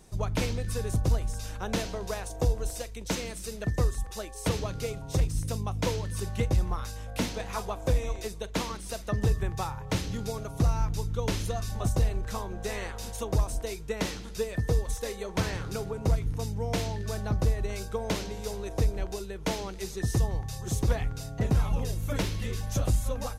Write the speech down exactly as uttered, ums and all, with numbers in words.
I came into this place, I never asked for a second chance in the first place. So I gave chase to my thoughts of getting mine. Keep it how I feel is the concept I'm living by. You wanna fly, what goes up must then come down. So I'll stay down, therefore stay around. Knowing right from wrong when I'm dead and gone. The only thing that will live on is this song, respect. And I won't fake it just so I